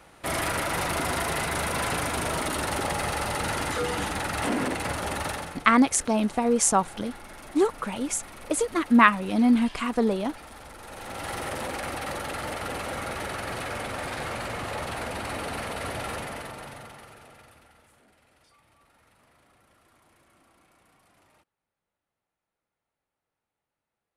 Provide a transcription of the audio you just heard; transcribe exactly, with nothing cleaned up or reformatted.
Anne exclaimed very softly, "Look, Grace, isn't that Marion in her cavalier?"